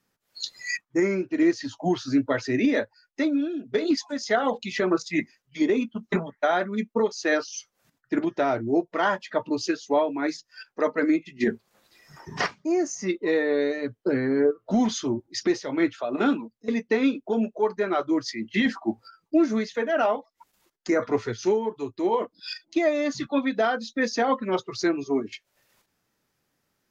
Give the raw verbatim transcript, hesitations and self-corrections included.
Dentre esses cursos em parceria, tem um bem especial que chama-se Direito Tributário e Processo Tributário, ou Prática Processual, mais propriamente dito. Esse é, é, curso, especialmente falando, ele tem como coordenador científico um juiz federal, que é professor, doutor, que é esse convidado especial que nós trouxemos hoje.